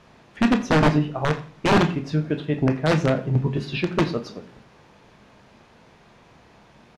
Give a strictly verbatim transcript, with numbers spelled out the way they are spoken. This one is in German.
Viele zogen sich auch, ähnlich wie zurückgetretene Kaiser, in buddhistische Klöster zurück.